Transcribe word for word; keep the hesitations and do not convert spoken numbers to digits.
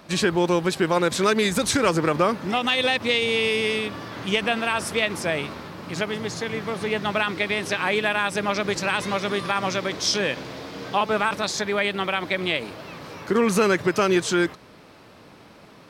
Dzisiaj było to wyśpiewane przynajmniej ze trzy razy, prawda? No najlepiej jeden raz więcej. I żebyśmy strzelili po prostu jedną bramkę więcej. A ile razy? Może być raz, może być dwa, może być trzy. Oby Warta strzeliła jedną bramkę mniej. Król Zenek, pytanie, czy